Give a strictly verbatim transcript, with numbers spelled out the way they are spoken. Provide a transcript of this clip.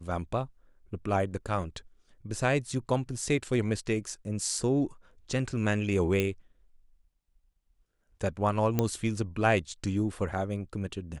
Vampa, replied the Count. Besides, you compensate for your mistakes in so gentlemanly a way that one almost feels obliged to you for having committed them.